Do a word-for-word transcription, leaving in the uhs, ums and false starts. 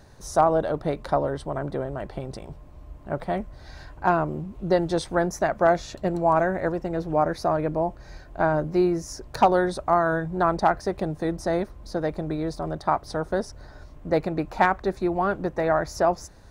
solid opaque colors when I'm doing my painting. Okay, um, then just rinse that brush in water. Everything is water soluble. Uh, these colors are non-toxic and food safe, so they can be used on the top surface. They can be capped if you want, but they are self